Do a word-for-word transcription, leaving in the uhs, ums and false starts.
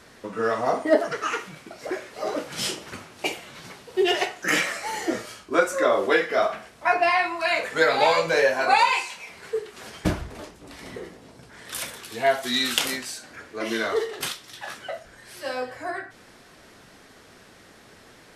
Girl, huh? Let's go. Wake up. Okay, wake. It's been a long day ahead of us. You have to use these. Let me know. So Kurt